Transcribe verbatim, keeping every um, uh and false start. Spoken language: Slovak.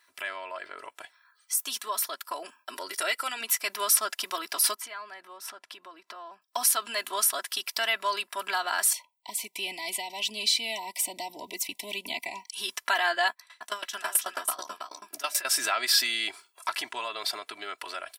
prejavovalo aj v Európe? Z tých dôsledkov. Boli to ekonomické dôsledky, boli to sociálne dôsledky, boli to osobné dôsledky, ktoré boli podľa vás asi tie najzávažnejšie, ak sa dá vôbec vytvoriť nejaká hit paráda a toho, čo následovalo. Zase asi závisí, akým pohľadom sa na to budeme pozerať.